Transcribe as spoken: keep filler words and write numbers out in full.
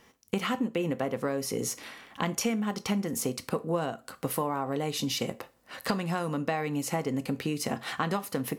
It hadn't been a bed of roses, and Tim had a tendency to put work before our relationship, coming home and burying his head in the computer and often forgetting